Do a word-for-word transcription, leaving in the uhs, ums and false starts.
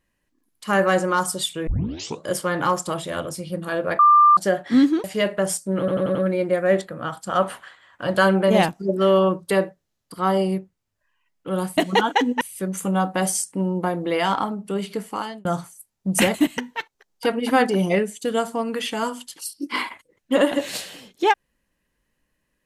teilweise Masterstudium. Es war ein Austauschjahr, das ich in Heidelberg hatte, mhm. der viertbesten Uni in der Welt gemacht habe. Und dann bin ja. ich so der drei oder vier Monaten fünfhundert Besten beim Lehramt durchgefallen, nach sechs. Ich habe nicht mal die Hälfte davon geschafft. Ja.